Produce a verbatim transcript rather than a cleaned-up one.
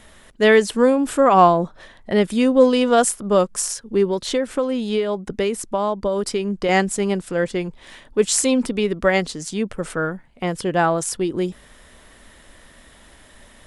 There is room for all, and if you will leave us the books, we will cheerfully yield the baseball, boating, dancing, and flirting, which seem to be the branches you prefer," answered Alice sweetly.